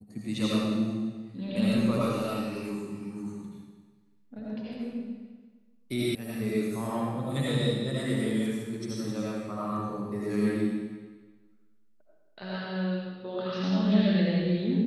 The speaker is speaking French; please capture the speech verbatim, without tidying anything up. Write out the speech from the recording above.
occupe déjà beaucoup. Et la plupart du temps, je le foot. Et un des grands, un des un des meilleurs films que tu as déjà vu pendant tes heures libres. Euh, bon, récemment, j'ai regardé